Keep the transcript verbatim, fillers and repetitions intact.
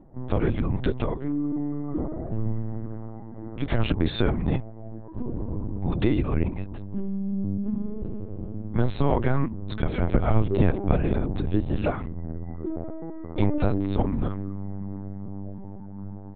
Ta det lugnt ett tag. Du kanske blir sömnig. Och det gör inget. Men sagan ska framför allt hjälpa dig att vila. Inte att somna.